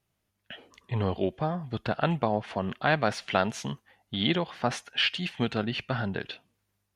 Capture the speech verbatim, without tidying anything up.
In Europa wird der Anbau von Eiweißpflanzen jedoch fast stiefmütterlich behandelt.